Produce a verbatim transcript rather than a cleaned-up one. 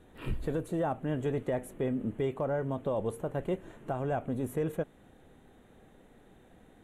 সেটা হচ্ছে যে আপনার যদি ট্যাক্স পে পে করার মতো অবস্থা থাকে তাহলে আপনি যদি সেলফ